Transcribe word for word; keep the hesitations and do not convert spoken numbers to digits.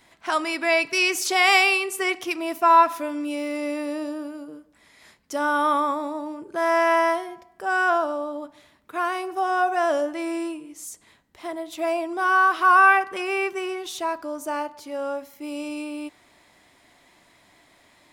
Help me break these chains that keep me far from you. Don't let go, crying for release. Penetrate my heart, leave these shackles at your feet.